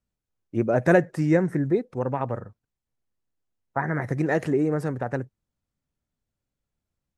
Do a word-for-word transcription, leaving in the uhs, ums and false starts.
يبقى تلات ايام في البيت واربعه بره. فاحنا محتاجين اكل ايه مثلا بتاع تلات.